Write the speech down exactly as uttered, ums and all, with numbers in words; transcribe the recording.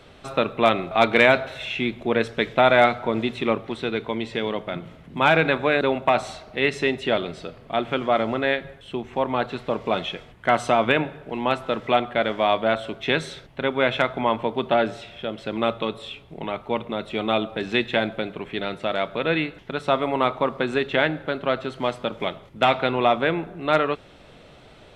Masterplan agreat și cu respectarea condițiilor puse de Comisia Europeană. Mai are nevoie de un pas esențial însă, altfel va rămâne sub forma acestor planșe. Ca să avem un masterplan care va avea succes, trebuie, așa cum am făcut azi și am semnat toți un acord național pe zece ani pentru finanțarea apărării, trebuie să avem un acord pe zece ani pentru acest masterplan. Dacă nu-l avem, n-are rost